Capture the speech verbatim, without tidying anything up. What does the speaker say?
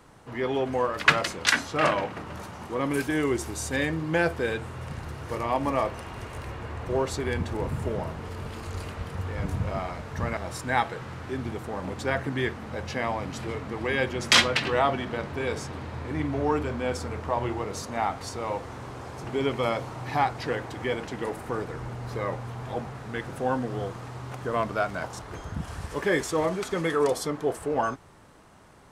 get a little more aggressive. So what I'm going to do is the same method, but I'm going to force it into a form and uh, try to snap it into the form, which that can be a, a challenge. The, the way I just let gravity bent this, any more than this and it probably would have snapped. So it's a bit of a hat trick to get it to go further. So I'll make a form and we'll get on to that next. Okay, so I'm just going to make a real simple form.